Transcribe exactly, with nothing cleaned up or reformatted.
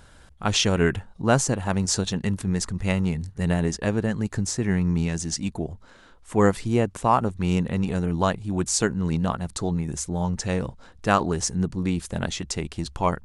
I shuddered, less at having such an infamous companion than at his evidently considering me as his equal, for if he had thought of me in any other light he would certainly not have told me this long tale, doubtless in the belief that I should take his part.